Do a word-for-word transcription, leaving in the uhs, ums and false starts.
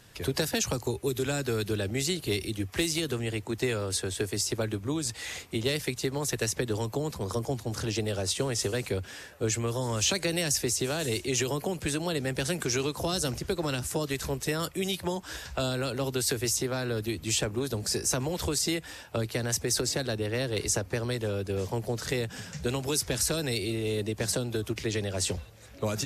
Tout à fait, je crois qu'au-delà de, de la musique et, et du plaisir de venir écouter euh, ce, ce festival de blues, il y a effectivement cet aspect de rencontre, rencontre entre les générations, et c'est vrai que euh, je me rends chaque année à ce festival et, et je rencontre plus ou moins les mêmes personnes que je recroise, un petit peu comme à la Foire du trente et un, uniquement euh, lors de ce festival du, du Chablues. Donc ça montre aussi euh, qu'il y a un aspect social là derrière, et, et ça permet de, de rencontrer de nombreuses personnes et, et des personnes de toutes les générations. Alors,